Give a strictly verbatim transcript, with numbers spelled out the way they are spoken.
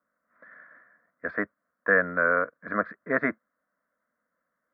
Ja sitten esimerkiksi